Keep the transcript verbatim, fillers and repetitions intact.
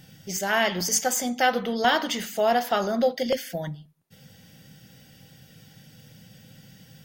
Risalhos está sentado do lado de fora falando ao telefone.